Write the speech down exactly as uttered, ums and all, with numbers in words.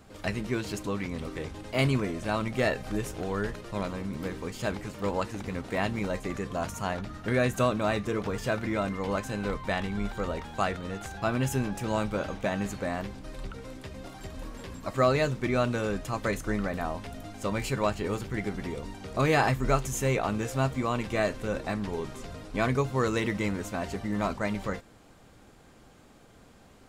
I think it was just loading in, okay. Anyways, I want to get this ore. Hold on, let me mute my voice chat because Roblox is gonna ban me like they did last time. If you guys don't know, I did a voice chat video on Roblox ended up banning me for like five minutes. Five minutes isn't too long, but a ban is a ban. I probably have the video on the top right screen right now, so make sure to watch it. It was a pretty good video. Oh yeah, I forgot to say, on this map you want to get the emeralds. You want to go for a later game of this match if you're not grinding for it.